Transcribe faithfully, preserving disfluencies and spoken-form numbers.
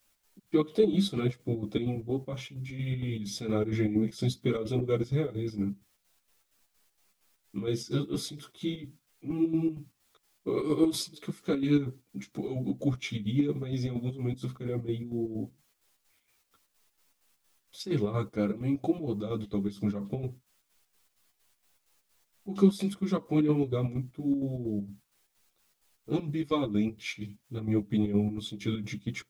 Pior que tem isso, né? Tipo, tem boa parte de cenários de anime que são inspirados em lugares reais, né? Mas eu, eu sinto que. hum, eu, eu- eu sinto que eu ficaria. Tipo, eu, eu curtiria, mas em alguns momentos eu ficaria meio. Sei lá, cara, meio incomodado talvez com o Japão. Porque eu sinto que o Japão ele é um lugar muito ambivalente, na minha opinião, no sentido de que, tipo,